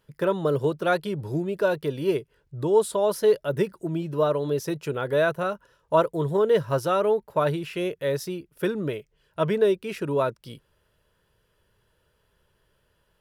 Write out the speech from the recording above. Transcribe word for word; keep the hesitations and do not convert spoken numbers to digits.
विक्रम मल्होत्रा की भूमिका के लिए दो सौ से अधिक उम्मीदवारों में से चुना गया था और उन्होंने हज़ारों ख्वाहिशें ऐसी फ़िल्म में अभिनय की शुरुआत की।